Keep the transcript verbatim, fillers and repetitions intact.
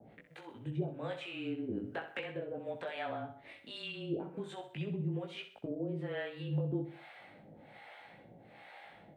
do, do diamante, da pedra da montanha lá. E acusou Bilbo de um monte de coisa e mandou...